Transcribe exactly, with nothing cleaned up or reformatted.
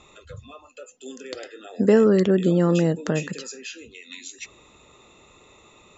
белые люди не умеют прыгать